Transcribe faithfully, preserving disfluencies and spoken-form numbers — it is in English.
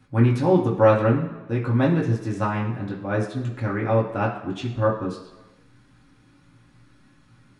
When he told the brethren, they commended his design and advised him to carry out that which he purposed.